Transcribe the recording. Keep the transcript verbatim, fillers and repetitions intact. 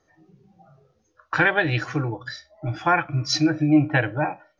Qrib ad yekfu lweqt, mfaraqent snat-nni n terbaɛt.